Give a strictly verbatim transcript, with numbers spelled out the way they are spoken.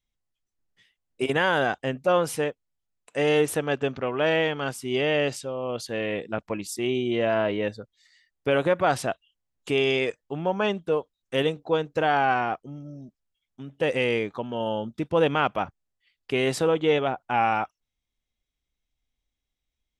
Y nada, entonces él se mete en problemas y eso, se, la policía y eso. Pero ¿qué pasa? Que un momento él encuentra un, un te- eh, como un tipo de mapa que eso lo lleva a,